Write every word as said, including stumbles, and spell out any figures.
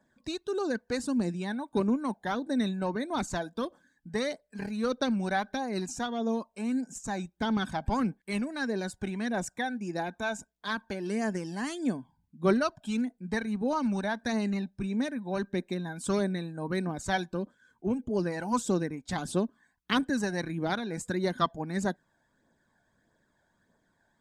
título de peso mediano con un knockout en el noveno asalto de Ryota Murata el sábado en Saitama, Japón, en una de las primeras candidatas a pelea del año. Golovkin derribó a Murata en el primer golpe que lanzó en el noveno asalto, un poderoso derechazo, antes de derribar a la estrella japonesa